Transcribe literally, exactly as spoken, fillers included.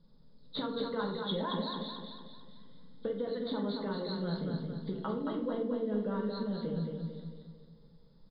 tells us God is just, but it doesn't tell us God is loving. The only way we know God is loving